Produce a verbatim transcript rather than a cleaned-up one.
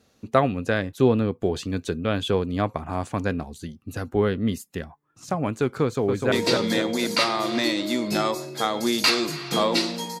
当我们在做那个跛行的诊断的时候，你要把它放在脑子里，你才不会 miss 掉。上完这个课的时候，我一直在